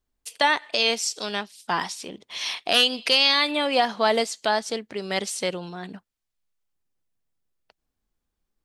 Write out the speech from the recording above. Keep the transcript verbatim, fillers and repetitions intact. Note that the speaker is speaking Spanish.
Esta es una fácil. ¿En qué año viajó al espacio el primer ser humano?